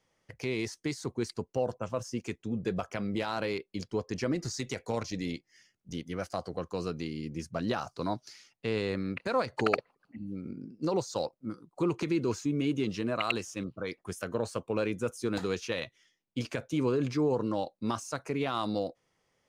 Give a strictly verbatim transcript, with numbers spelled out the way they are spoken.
Perché spesso questo porta a far sì che tu debba cambiare il tuo atteggiamento se ti accorgi di, di, di aver fatto qualcosa di, di sbagliato, no? Ehm, però ecco, mh, non lo so, quello che vedo sui media in generale è sempre questa grossa polarizzazione dove c'è il cattivo del giorno, massacriamo